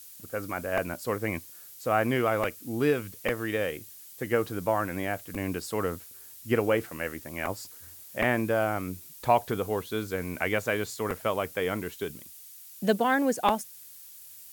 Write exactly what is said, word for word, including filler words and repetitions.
because of my dad and that sort of thing. And so I knew I like lived every day to go to the barn in the afternoon to sort of get away from everything else and um, talk to the horses. And I guess I just sort of felt like they understood me. The barn was also